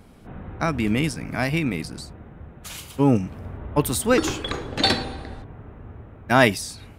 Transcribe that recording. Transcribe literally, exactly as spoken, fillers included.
That would be amazing. I hate mazes. Boom. Oh, it's a switch. Nice.